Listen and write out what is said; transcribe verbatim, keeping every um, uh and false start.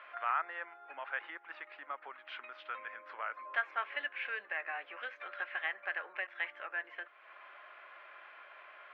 wahrnehmen, um auf erhebliche klimapolitische Missstände hinzuweisen. Das war Philipp Schönberger, Jurist und Referent bei der Umweltrechtsorganisation.